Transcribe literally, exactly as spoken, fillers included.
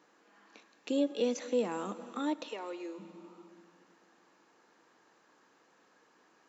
Keep it here, I tell you.